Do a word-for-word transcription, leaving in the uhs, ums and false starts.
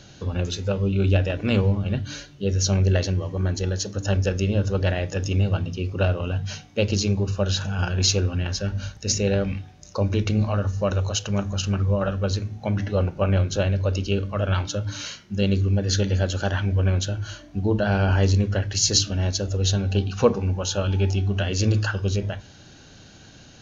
भनेपछि त अब यो यातायात नै हो हैन यातायात सम्बन्धी लाइसेन्स भएको मान्छेलाई चाहिँ प्राथमिकता दिने अथवा ग्राह्यता दिने भन्ने केही कुराहरु होला प्याकेजिङ गुड फर रिसेल भनेको छ त्यस्तै completing order for the customer कस्टमरको order चाहिँ कम्प्लिट गर्नुपर्ने हुन्छ हैन कति के अर्डर आउँछ दैनिक रूपमा त्यसको लेखाजोखा राख्नुपर्ने हुन्छ गुड हाइजिनिक प्र्याक्टिसेस भनेको छ तपाईसँग केही इफोर्ट हुनुपर्छ अलिकति गुड हाइजिनिक खालको चाहिँ